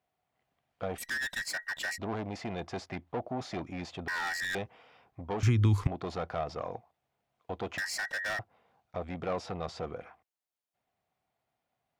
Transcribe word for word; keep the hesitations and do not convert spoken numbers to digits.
Aj v druhej misijnej cesty pokúsil ísť do Ázie, Boží duch mu to zakázal. Otočil sa teda a vybral sa na sever.